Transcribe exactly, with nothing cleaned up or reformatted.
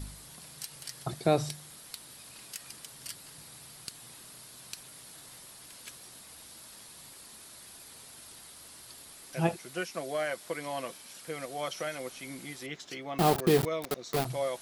Ach krass. And the traditional way of putting on a permanent wire strainer, which you can use the X T one ah, for okay. as well, is to tie off